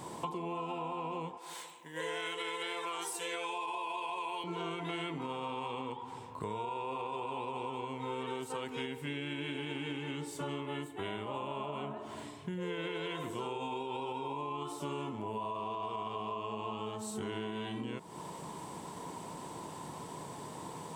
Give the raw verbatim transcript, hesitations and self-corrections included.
toi, et l'élévation de mes mains, comme le sacrifice vespéral, exauce-moi, Seigneur.